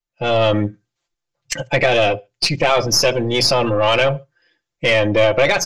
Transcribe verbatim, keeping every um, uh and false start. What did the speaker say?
Um, I got a two thousand seven Nissan Murano, and uh, but I got